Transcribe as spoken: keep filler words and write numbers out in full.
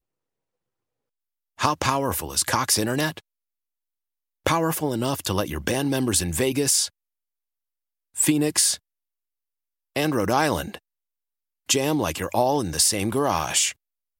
How powerful is Cox Internet? Powerful enough to let your band members in Vegas, Phoenix, and Rhode Island jam like you're all in the same garage.